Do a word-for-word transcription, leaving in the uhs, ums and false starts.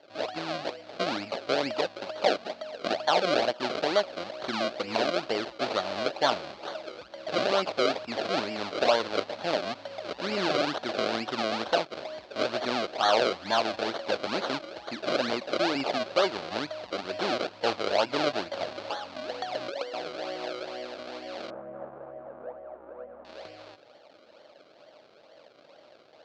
Speed or injected coke is automatically selected to meet the motor-based design requirements. Similar-based machining employed with the pen streamlines design to manufacture, leveraging the power of model-based definition to automate C N C programming and reduce overall delivery time.